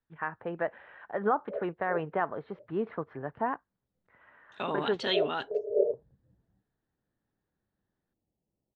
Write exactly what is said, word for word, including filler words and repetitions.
you're happy. But a love between fairy and devil is just beautiful to look at. Oh, because I tell you what.